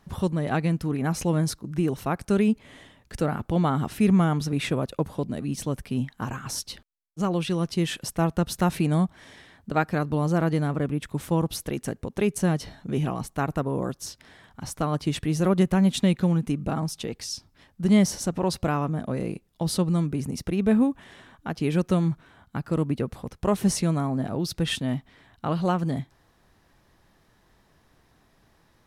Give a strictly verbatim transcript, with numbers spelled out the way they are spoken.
obchodnej agentúry na Slovensku Deal Factory, ktorá pomáha firmám zvyšovať obchodné výsledky a rásť. Založila tiež startup Stafino, dvakrát bola zaradená v rebríčku Forbes tridsať po tridsať, vyhrala Startup Awards a stala tiež pri zrode tanečnej komunity Bounce Chicks. Dnes sa porozprávame o jej osobnom biznis príbehu a tiež o tom, ako robiť obchod profesionálne a úspešne, ale hlavne